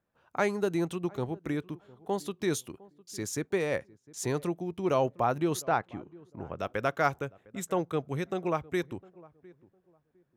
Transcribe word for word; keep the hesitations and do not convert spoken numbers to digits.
Ainda dentro do campo preto, consta o texto C C P E, Centro Cultural Padre Eustáquio. No rodapé da carta está um campo retangular preto.